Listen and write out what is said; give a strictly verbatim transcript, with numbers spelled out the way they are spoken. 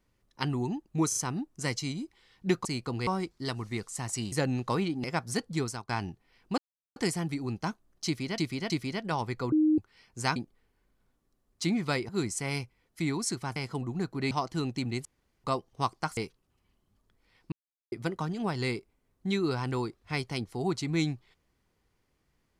Ăn uống, mua sắm, giải trí được gì công nghệ coi là một việc xa xỉ. Dần có ý định sẽ gặp rất nhiều rào cản, mất thời gian vì ùn tắc, chi phí đắt, chi phí đắt, chi phí đắt đỏ về cầu đường, giá. Chính vì vậy, gửi xe, phiếu xử phạt xe không đúng nơi quy định, họ thường tìm đến cộng hoặc taxi. Vẫn có những ngoại lệ như ở Hà Nội hay thành phố Hồ Chí Minh.